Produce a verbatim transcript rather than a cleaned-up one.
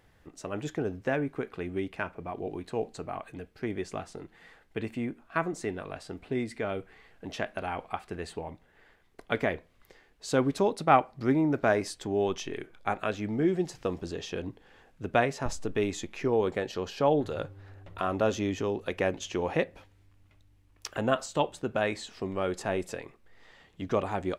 And I'm just going to very quickly recap about what we talked about in the previous lesson. But if you haven't seen that lesson, please go and check that out after this one. Okay, so we talked about bringing the bass towards you, and as you move into thumb position, the bass has to be secure against your shoulder and, as usual, against your hip, and that stops the bass from rotating. You've got to have your